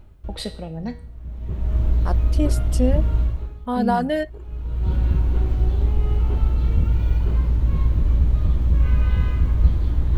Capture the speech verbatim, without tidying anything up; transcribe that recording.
혹시 그러면은? 아티스트? 아, 음. 나는